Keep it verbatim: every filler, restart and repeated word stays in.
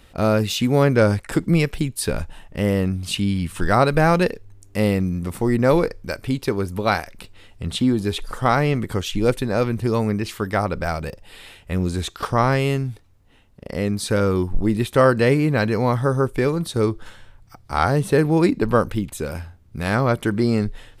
Uh, she wanted to cook me a pizza, and she forgot about it, and before you know it, that pizza was black, and she was just crying because she left it in the oven too long and just forgot about it, and was just crying. And so we just started dating. I didn't want to hurt her feelings, so I said we'll eat the burnt pizza. Now, after being